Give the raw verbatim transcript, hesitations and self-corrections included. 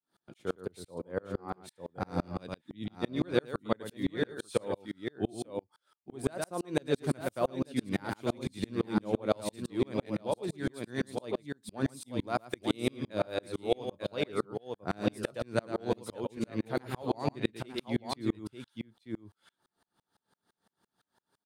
Not sure if they're still there or not. Still there, um, but you, and you were there for quite a few years. So, a few years. So, was that something that just kind of fell into you naturally because you didn't really know what else to do? And, and what was your experience like once you left the game uh, as a role of a player, uh, and stepped into that role of a coach? And, and kind of how long did it take you to take you to